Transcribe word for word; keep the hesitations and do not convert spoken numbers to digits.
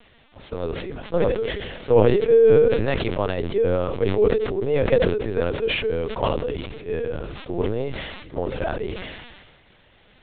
Azt hiszem az a címe. Na mindegy. Szóval, hogy ö, neki van egy, ö, vagy volt egy turné, a kétezer-tizenötös ö, kanadai ö, turné, montreali